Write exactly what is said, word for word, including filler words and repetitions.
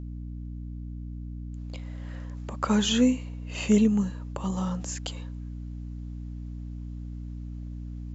покажи фильмы полански